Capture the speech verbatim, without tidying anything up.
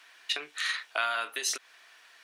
Uh, this